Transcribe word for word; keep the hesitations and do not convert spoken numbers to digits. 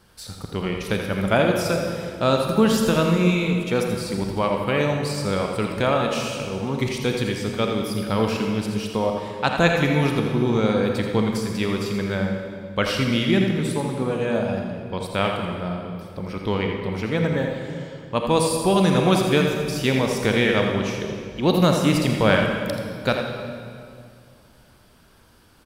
которые читателям нравятся. С другой же стороны, в частности, вот War of Realms, Absolute Carnage, у многих читателей закрадываются нехорошие мысли, что а так ли нужно было эти комиксы делать именно большими ивентами, условно говоря, а не просто арками на в том же Торе, в том же Веноме. Вопрос спорный, на мой взгляд, схема скорее рабочая. И вот у нас есть Empire,